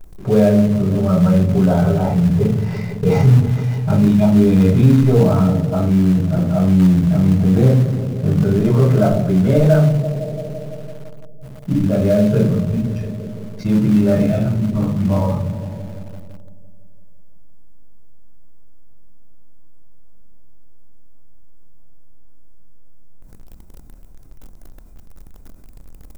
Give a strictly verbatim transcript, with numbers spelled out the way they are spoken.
puedan incluso manipular a la gente eh, a, mi, a mi beneficio, a, a, mi, a, a, mi, a mi entender. Entonces yo creo que la primera utilizaría esto de profit, sí utilizaría por favor.